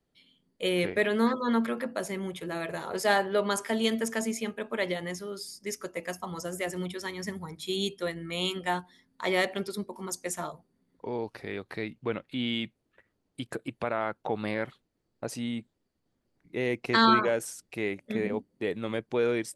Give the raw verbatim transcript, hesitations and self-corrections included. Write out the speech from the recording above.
Eh, Sí. Pero no, no, no creo que pase mucho, la verdad. O sea, lo más caliente es casi siempre por allá en esas discotecas famosas de hace muchos años en Juanchito, en Menga. Allá de pronto es un poco más pesado. Ok, ok. Bueno, y, y, c- y para comer, así eh, que tú Ah, digas que, que ujú. debo- de- no me puedo ir